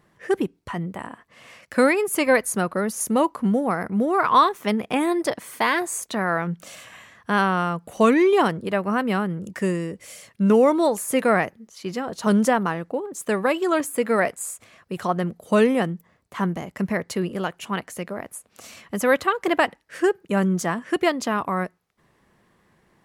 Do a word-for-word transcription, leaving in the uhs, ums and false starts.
흡입한다. Korean cigarette smokers smoke more, more often and faster. 아, 권련이라고 하면 그 normal cigarette이죠. 전자 말고 it's the regular cigarettes. We call them 권련 담배 compared to electronic cigarettes. And so we're talking about 흡연자. 흡연자 are